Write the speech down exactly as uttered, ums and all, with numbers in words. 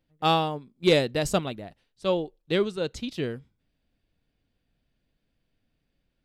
Um, yeah, that's something like that. So there was a teacher.